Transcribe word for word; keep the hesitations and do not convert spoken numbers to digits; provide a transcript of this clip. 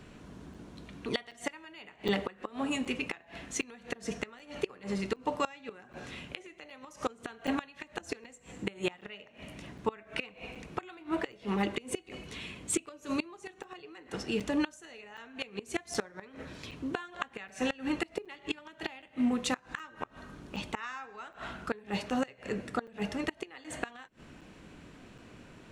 La tercera manera en la cual podemos identificar si nuestro sistema digestivo necesita un poco de ayuda es si tenemos constantes manifestaciones de diarrea. ¿Por qué? Por lo mismo que dijimos al principio. Si consumimos ciertos alimentos y estos no se degradan bien ni se absorben, van a quedarse en la luz intestinal y van a traer mucha agua. Esta agua con los restos, de, con los restos intestinales van a